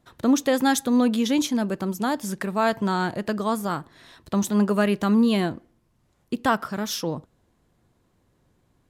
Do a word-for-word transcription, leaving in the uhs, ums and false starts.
Потому что я знаю, что многие женщины об этом знают и закрывают на это глаза. Потому что она говорит: а мне и так хорошо.